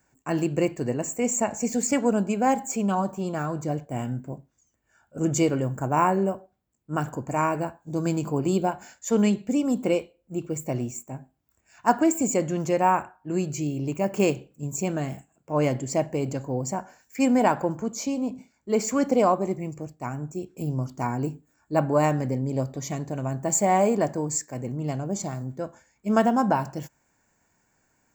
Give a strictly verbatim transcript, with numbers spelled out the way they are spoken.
Al libretto della stessa si susseguono diversi noti in auge al tempo. Ruggero Leoncavallo, Marco Praga, Domenico Oliva sono i primi tre di questa lista. A questi si aggiungerà Luigi Illica che, insieme poi a Giuseppe Giacosa, firmerà con Puccini le sue tre opere più importanti e immortali, la Bohème del milleottocentonovantasei, la Tosca del millenovecento e Madama Butterfly